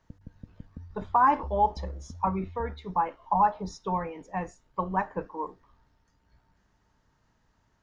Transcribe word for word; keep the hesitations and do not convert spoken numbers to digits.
The five altars are referred to by art historians as the Lekka group.